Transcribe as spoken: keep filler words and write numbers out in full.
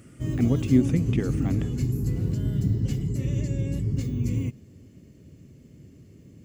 And what do you think, dear friend?